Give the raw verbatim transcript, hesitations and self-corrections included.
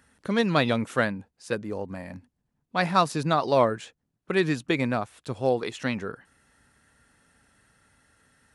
"Come in, my young friend," said the old man. "My house is not large, but it is big enough to hold a stranger."